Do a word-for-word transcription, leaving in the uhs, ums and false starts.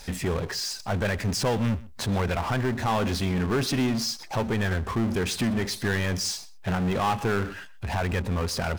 Felix. I've been a consultant to more than one hundred colleges and universities, helping them improve their student experience, and I'm the author of How to Get the Most Out of